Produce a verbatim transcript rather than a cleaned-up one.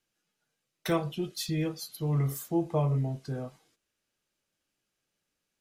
Cardio tire sur le faux parlementaire.